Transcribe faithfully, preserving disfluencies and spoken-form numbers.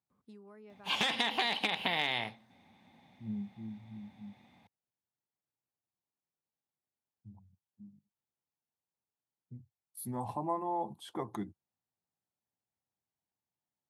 You worry about hmm, hmm, hmm, हम्म,うん砂浜の近く